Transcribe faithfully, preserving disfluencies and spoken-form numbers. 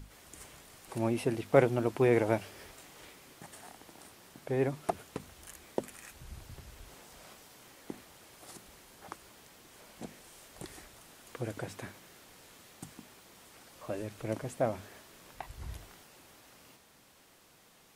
Como dice el disparo, no lo pude grabar, pero por acá está. Joder, por acá estaba.